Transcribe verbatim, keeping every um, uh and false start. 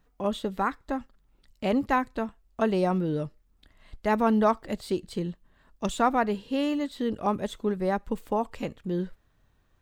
også vagter, andagter og lærermøder. Der var nok at se til, og så var det hele tiden om at skulle være på forkant med.